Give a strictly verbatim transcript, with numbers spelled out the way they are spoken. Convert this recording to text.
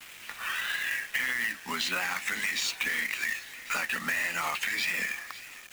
Harry was laughing hysterically, like a man off his head.